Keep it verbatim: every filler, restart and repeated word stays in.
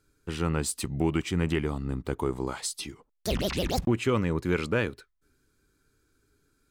Жадность, будучи наделенным такой властью. Ученые утверждают,